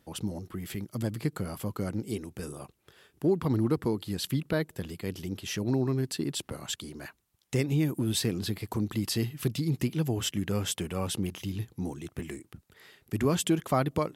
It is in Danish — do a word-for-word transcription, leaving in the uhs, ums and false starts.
vores morgenbriefing, og hvad vi kan gøre for at gøre den endnu bedre. Brug et par minutter på at give os feedback. Der ligger et link i shownoterne til et spørgeskema. Den her udsendelse kan kun blive til, fordi en del af vores lyttere støtter os med et lille månedligt beløb. Vil du også støtte Kvartibolt,